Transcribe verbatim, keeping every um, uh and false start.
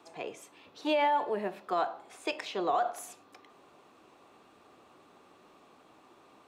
paste. Here we have got six shallots.